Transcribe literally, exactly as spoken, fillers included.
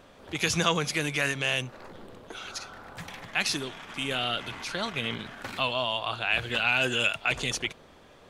because no one's gonna get it, man. Actually, the the, uh, the trail game. Oh, oh, okay. I forgot. I, uh, I can't speak.